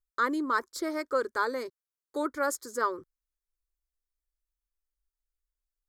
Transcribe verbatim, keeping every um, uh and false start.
आनी मातशें हें करतालें, को ट्रस्ट जावन.